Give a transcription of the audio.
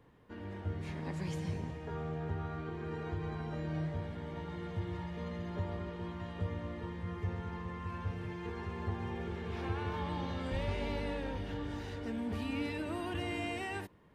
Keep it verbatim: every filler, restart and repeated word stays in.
For everything.